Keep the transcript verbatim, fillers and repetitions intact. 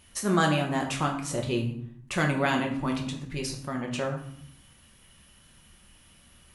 "It's the money on that trunk," said he, turning round and pointing to the piece of furniture.